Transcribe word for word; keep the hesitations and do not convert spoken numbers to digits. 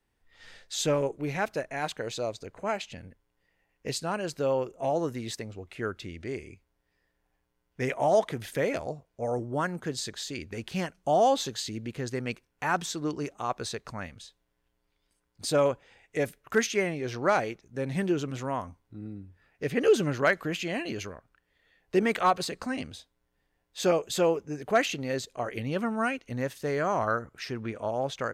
So we have to ask ourselves the question, it's not as though all of these things will cure T B. They all could fail or one could succeed. They can't all succeed because they make absolutely opposite claims. So if Christianity is right, then Hinduism is wrong. Mm. If Hinduism is right, Christianity is wrong. They make opposite claims. So so the question is, are any of them right? And if they are, should we all start